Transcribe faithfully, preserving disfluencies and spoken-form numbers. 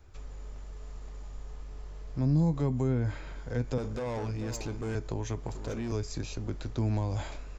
много бы это дал если бы это уже повторилось если бы ты думала